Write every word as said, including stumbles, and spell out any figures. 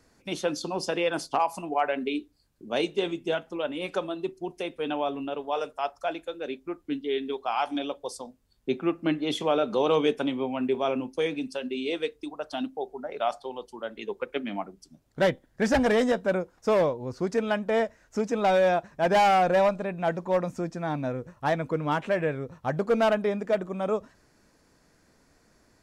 టెక్నీషియన్స్ను సరైన స్టాఫ్ను వాడండి. వైద్య విద్యార్థులు అనేక మంది పూర్తయిపోయిన వాళ్ళు ఉన్నారు, వాళ్ళని తాత్కాలికంగా రిక్రూట్మెంట్ చేయండి. ఒక ఆరు నెలల కోసం రిక్రూట్మెంట్ చేసి వాళ్ళ గౌరవ వేతనం ఇవ్వండి, వాళ్ళని ఉపయోగించండి. ఏ వ్యక్తి కూడా చనిపోకుండా ఈ రాష్ట్రంలో చూడండి. ఇది ఒక్కటే మేము అడుగుతున్నాం. రైట్, కృష్ణ గారు ఏం చెప్తారు? సో సూచనలు అంటే సూచనలు అదే రేవంత్ రెడ్డిని అడ్డుకోవడం సూచన అన్నారు. ఆయన కొన్ని మాట్లాడారు. అడ్డుకున్నారంటే ఎందుకు అడ్డుకున్నారు?